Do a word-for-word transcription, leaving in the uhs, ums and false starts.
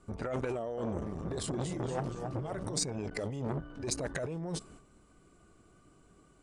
Central de la ONU. De su libro Marcos en el Camino destacaremos